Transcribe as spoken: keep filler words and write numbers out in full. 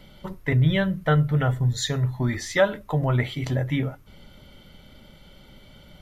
Tenían tanto una función judicial como legislativa.